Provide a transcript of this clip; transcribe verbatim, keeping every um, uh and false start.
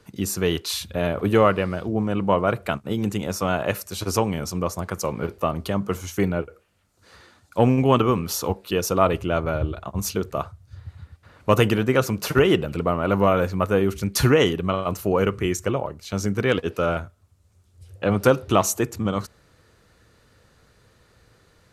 i Schweiz eh, och gör det med omedelbar verkan. Ingenting är så här efter säsongen som det har snackats om, utan Kemper försvinner omgående bums och Cehlarik lär väl ansluta. Vad tänker du dels om traden till början, eller bara liksom att det har gjorts en trade mellan två europeiska lag? Känns inte det lite eventuellt plastigt, men också